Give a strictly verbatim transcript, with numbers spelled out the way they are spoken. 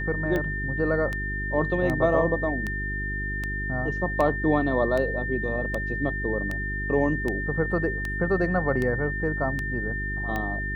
फिर मैं यार मुझे लगा। और तुम्हें एक बार और बताऊं, हाँ इसका पार्ट टू आने वाला है अभी दो हज़ार पच्चीस में अक्टूबर में, ट्रोन टू। तो फिर तो दे, फिर तो देखना बढ़िया है, फिर फिर काम की चीज है। हाँ